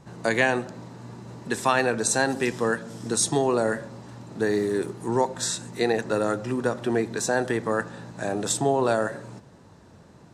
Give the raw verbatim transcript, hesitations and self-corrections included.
Again, the finer the sandpaper, the smaller the rocks in it that are glued up to make the sandpaper, and the smaller